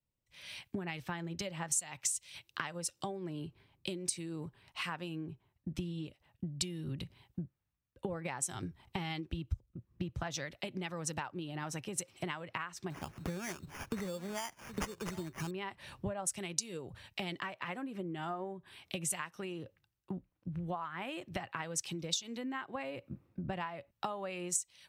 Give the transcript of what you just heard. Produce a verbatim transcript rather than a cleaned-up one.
When I finally did have sex, I was only into having the dude orgasm and be be pleasured. It never was about me. And I was like, is it? And I would ask myself, damn, is it over yet? Is it, is it gonna come yet? What else can I do? And I, I don't even know exactly why that I was conditioned in that way, but I always